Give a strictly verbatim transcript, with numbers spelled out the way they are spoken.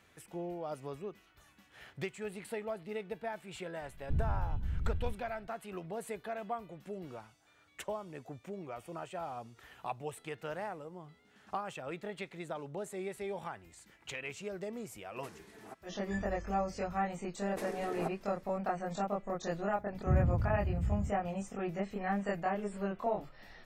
Cu, ați văzut? Deci eu zic să-i luați direct de pe afișele astea. Da, că toți garantații lui Băse care bani cu punga. Doamne, cu punga, sună așa a boschetăreală, mă. Așa, îi trece criza lui Băse, iese Iohannis. Cere și el demisia, logic. Președintele Klaus Iohannis îi cere premierului Victor Ponta să înceapă procedura pentru revocarea din funcția ministrului de finanțe Darius Vâlcov.